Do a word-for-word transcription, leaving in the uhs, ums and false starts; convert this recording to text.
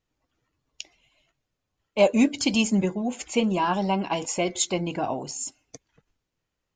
Er übte diesen Beruf zehn Jahre lang als Selbständiger aus.